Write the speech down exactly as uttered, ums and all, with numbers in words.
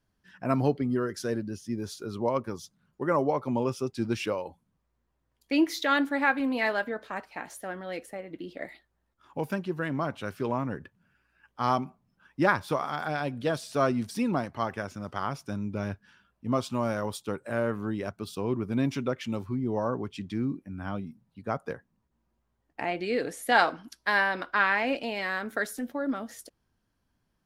And I'm hoping you're excited to see this as well, because we're going to welcome Melissa to the show. Thanks, John, for having me. I love your podcast, so I'm really excited to be here. Oh, thank you very much. I feel honored. Um, yeah, so I, I guess uh, you've seen my podcast in the past, and uh, you must know I will start every episode with an introduction of who you are, what you do, and how you, you got there. I do. So um, I am, first and foremost,